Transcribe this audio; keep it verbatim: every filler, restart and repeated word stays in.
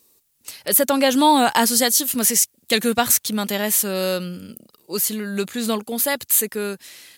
Cet engagement associatif, moi, c'est quelque part ce qui m'intéresse euh, aussi le, le plus dans le concept, c'est que